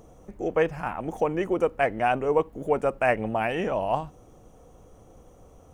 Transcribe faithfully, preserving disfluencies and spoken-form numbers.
กูไปถามคนที่กูจะแต่งงานด้วยว่ากูควรจะแต่งไหมหรอ